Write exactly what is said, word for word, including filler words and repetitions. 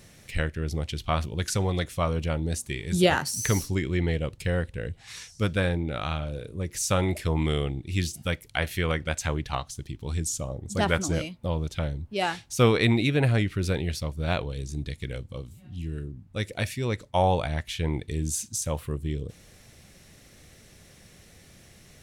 character as much as possible. Like someone like Father John Misty is yes. a completely made up character. But then uh, like Sun Kil Moon, he's like, I feel like that's how he talks to people, his songs. Like Definitely. That's it all the time. Yeah. So, and even how you present yourself that way is indicative of your, like, I feel like all action is self-revealing.